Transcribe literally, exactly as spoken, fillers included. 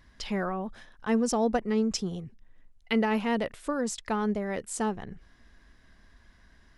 Terrell, I was all but nineteen, and I had at first gone there at seven.